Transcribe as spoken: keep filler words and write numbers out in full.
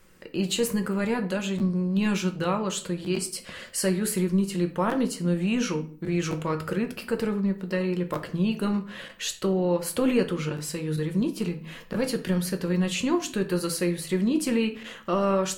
И, честно говоря, даже не ожидала, что есть союз ревнителей памяти, но вижу, вижу по открытке, которую вы мне подарили, по книгам, что сто лет уже союза ревнителей. Давайте вот прямо с этого и начнем, что это за союз ревнителей, что